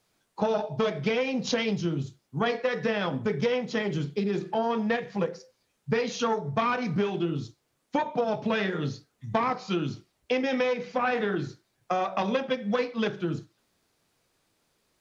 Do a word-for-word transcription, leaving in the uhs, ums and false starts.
called The Game Changers. Write that down, The Game Changers. It is on Netflix. They show bodybuilders, football players, boxers, M M A fighters, uh, Olympic weightlifters,